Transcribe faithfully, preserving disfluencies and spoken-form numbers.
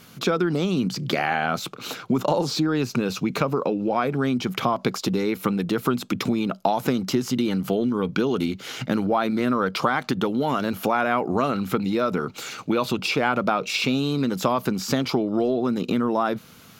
each other names. Gasp. With all seriousness, we cover a wide range of topics today, from the difference between authenticity and vulnerability and why men are attracted to one and flat out run from the other. We also chat about shame and its often central role in the inner life